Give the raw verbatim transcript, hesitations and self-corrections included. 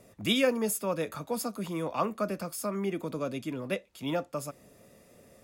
D アニメストアで過去作品を安価でたくさん見ることができるので、気になった作品